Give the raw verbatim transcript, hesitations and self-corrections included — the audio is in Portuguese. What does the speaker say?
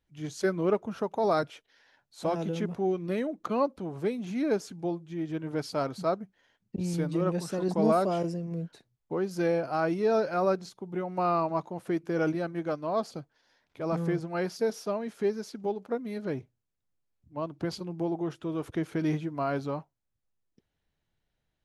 de cenoura com chocolate. Só que, Caramba. tipo, nenhum canto vendia esse bolo de, de aniversário, sabe? De Sim, de cenoura com aniversários não chocolate. fazem muito. Pois é, aí a- ela descobriu uma, uma confeiteira ali, amiga nossa, que ela fez Hum. uma exceção e fez esse bolo pra mim, velho. Mano, pensa no bolo gostoso, eu fiquei feliz demais, ó.